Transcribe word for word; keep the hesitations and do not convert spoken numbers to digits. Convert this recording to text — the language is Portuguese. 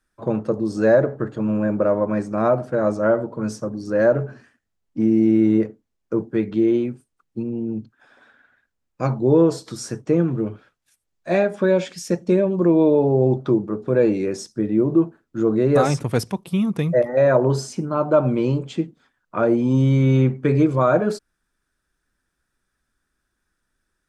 conta do zero, porque eu não lembrava mais nada. Falei, azar, vou começar do zero. E eu peguei em agosto, setembro. É, foi acho que setembro ou outubro, por aí, esse período. Joguei Tá, assim, então faz pouquinho tempo. é, alucinadamente. Aí peguei vários.